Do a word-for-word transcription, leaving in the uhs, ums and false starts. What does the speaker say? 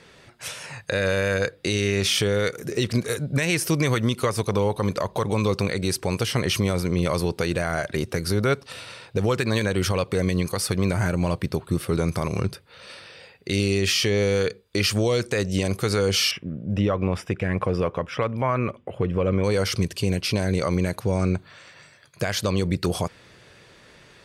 Uh, és uh, nehéz tudni, hogy mik azok a dolgok, amit akkor gondoltunk egész pontosan, és mi az, mi azóta így rá rétegződött, de volt egy nagyon erős alapélményünk az, hogy mind a három alapító külföldön tanult. És, uh, és volt egy ilyen közös diagnosztikánk azzal kapcsolatban, hogy valami olyasmit kéne csinálni, aminek van társadalomjobbító hat.